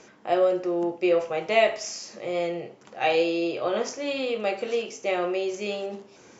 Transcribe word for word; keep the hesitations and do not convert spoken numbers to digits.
I want to pay off my debts and I honestly my colleagues they are amazing